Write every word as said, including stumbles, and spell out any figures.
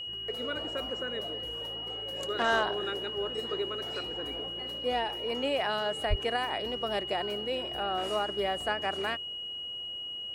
Gimana kesan-kesannya Bu? Uh, memenangkan award ini bagaimana kesan-kesan Ibu? Ya, ini uh, saya kira ini penghargaan ini uh, luar biasa karena